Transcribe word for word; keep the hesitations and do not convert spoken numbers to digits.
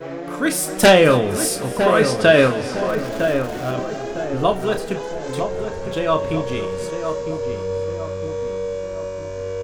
Chris Tales, or Chris Tales, Chris Tales. Um, love letter to, to J R P Gs.